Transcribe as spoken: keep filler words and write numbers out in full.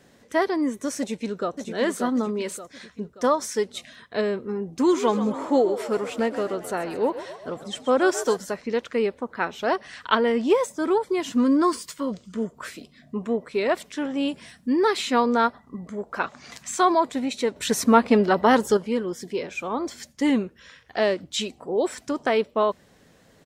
Teren jest dosyć wilgotny, za mną jest dosyć y, dużo mchów różnego rodzaju, również porostów, za chwileczkę je pokażę, ale jest również mnóstwo bukwi, bukiew, czyli nasiona buka. Są oczywiście przysmakiem dla bardzo wielu zwierząt, w tym e, dzików. Tutaj po